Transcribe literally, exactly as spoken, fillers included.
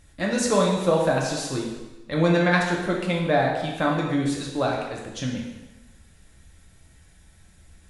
And this going fell fast asleep, and when the master cook came back, he found the goose as black as the chimney.